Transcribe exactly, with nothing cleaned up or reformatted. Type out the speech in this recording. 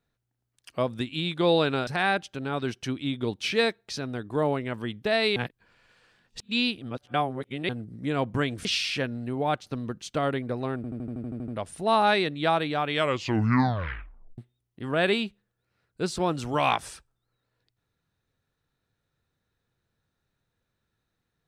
of the eagle and attached, and now there's two eagle chicks, and they're growing every day. And, you know, bring fish, and you watch them starting to learn to fly, and yada, yada, yada. So, yeah. You ready? This one's rough.